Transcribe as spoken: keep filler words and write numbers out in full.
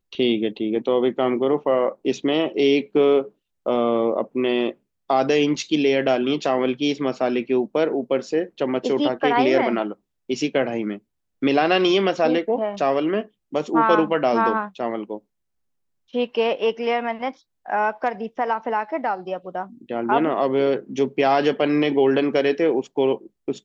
ठीक है ठीक है, तो अभी काम करो। फ- इसमें एक अ, अपने आधा इंच की लेयर डालनी है चावल की इस मसाले के ऊपर, ऊपर से चम्मच से इसी उठा के एक कढ़ाई लेयर में? बना लो। इसी कढ़ाई में मिलाना नहीं है मसाले ठीक को है। चावल में, बस ऊपर हाँ ऊपर डाल हाँ दो हाँ। चावल को। ठीक है, एक लेयर मैंने अ, कर दी, फैला फैला के डाल दिया पूरा। डाल दिया ना। अब अब जो प्याज अपन ने गोल्डन करे थे उसको, उस